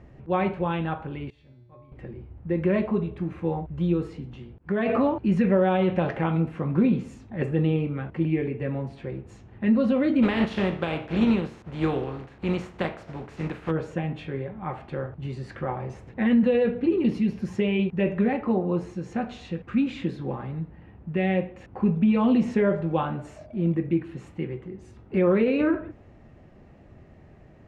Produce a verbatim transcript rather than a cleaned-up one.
white wine appellation of Italy, the Greco di Tufo D O C G. Greco is a varietal coming from Greece, as the name clearly demonstrates, and was already mentioned by Plinius the Old in his textbooks in the first century after Jesus Christ. And uh, Plinius used to say that Greco was uh, such a precious wine that could be only served once in the big festivities. A rare